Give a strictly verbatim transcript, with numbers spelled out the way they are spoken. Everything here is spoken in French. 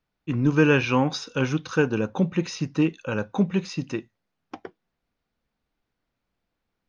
Une nouvelle agence ajouterait de la complexité à la complexité.